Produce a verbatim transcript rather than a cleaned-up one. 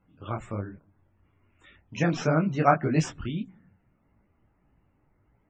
raffole. Jameson dira que l'esprit